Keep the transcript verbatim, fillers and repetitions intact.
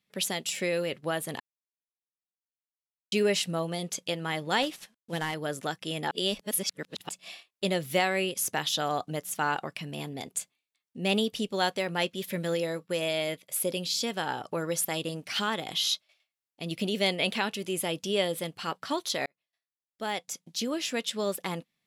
percent true. It was an Jewish moment in my life when I was lucky enough in a very special mitzvah or commandment. Many people out there might be familiar with sitting Shiva or reciting Kaddish, and you can even encounter these ideas in pop culture. But Jewish rituals and